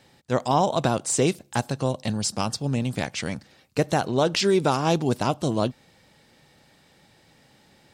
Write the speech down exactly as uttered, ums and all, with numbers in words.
They're all about safe, ethical, and responsible manufacturing. Get that luxury vibe without the lug.